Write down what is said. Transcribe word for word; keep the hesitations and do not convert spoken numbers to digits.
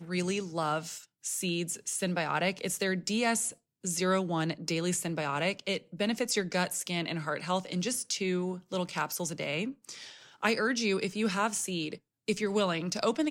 really love Seed's Synbiotic. It's their D S zero one Daily Synbiotic. It benefits your gut, skin, and heart health in just two little capsules a day. I urge you, if you have Seed, if you're willing, to open the